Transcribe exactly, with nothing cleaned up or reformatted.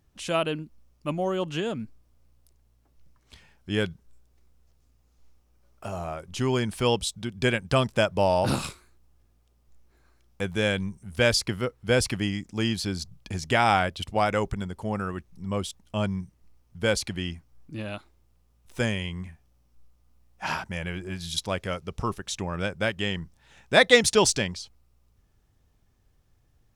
shot in Memorial Gym. You had uh, Julian Phillips d- didn't dunk that ball. And then Vescovi, Vescovi leaves his, his guy just wide open in the corner with the most un-Vescovi yeah. thing. Ah, man, it, it's just like a, the perfect storm. That that game, that game still stings.